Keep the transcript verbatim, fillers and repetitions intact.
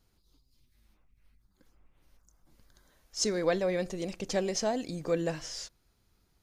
Sí, pues igual obviamente tienes que echarle sal y con las